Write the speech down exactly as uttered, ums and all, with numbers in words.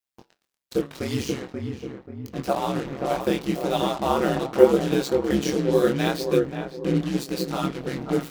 to please you and to honor you. I thank you for the honor and the privilege it is to preach your word, and ask that you use this time to bring good